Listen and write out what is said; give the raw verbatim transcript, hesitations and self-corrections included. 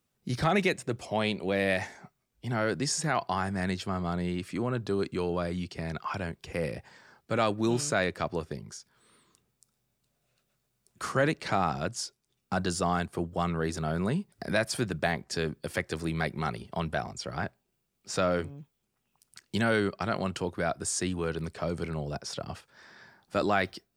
you kind of get to the point where, you know, this is how I manage my money. If you want to do it your way, you can. I don't care. But I will mm. say a couple of things. Credit cards are designed for one reason only, and that's for the bank to effectively make money on balance, right? So, mm. you know, I don't want to talk about the C word and the COVID and all that stuff, but like